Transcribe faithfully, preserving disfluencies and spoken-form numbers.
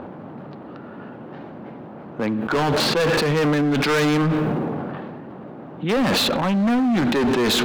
Then God said to him in the dream, "Yes, I know you did this